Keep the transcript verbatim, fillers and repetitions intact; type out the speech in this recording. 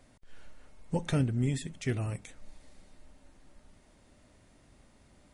What kind of music do you like?